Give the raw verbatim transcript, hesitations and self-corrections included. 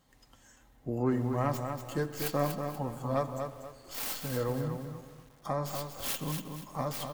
We must get some of that serum as soon as